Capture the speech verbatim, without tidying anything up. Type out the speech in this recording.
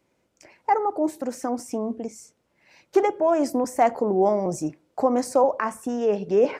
Era uma construção simples, que depois, no século onze, começou a se erguer